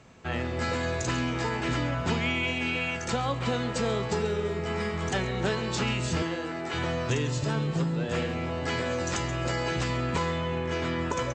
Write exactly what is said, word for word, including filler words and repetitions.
We talked until two, and then she said, "It's time for bed."